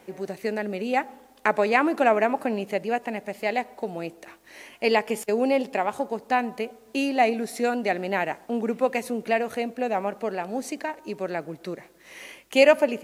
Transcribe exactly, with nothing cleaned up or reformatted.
Diputación de Almería, apoyamos y colaboramos con iniciativas tan especiales como esta, en las que se une el trabajo constante y la ilusión de Almenara, un grupo que es un claro ejemplo de amor por la música y por la cultura. Quiero felicitar